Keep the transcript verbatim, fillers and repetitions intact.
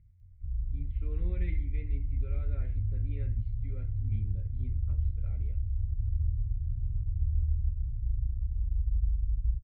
In suo onore gli venne intitolata la cittadina di Stuart Mill, in Australia.